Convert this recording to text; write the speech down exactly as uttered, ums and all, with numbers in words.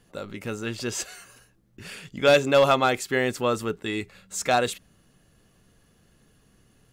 because there's just you guys know how my experience was with the Scottish